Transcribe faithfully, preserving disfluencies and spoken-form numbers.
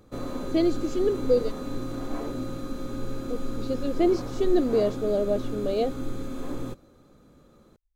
Sen hiç düşündün mü böyle? Bir şey söyleyeyim. Sen hiç düşündün mü bu yarışmalara başvurmayı?